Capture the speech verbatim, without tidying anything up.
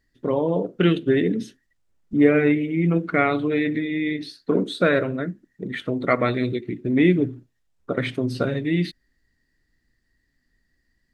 próprios deles. E aí, no caso, eles trouxeram, né? Eles estão trabalhando aqui comigo, prestando serviço.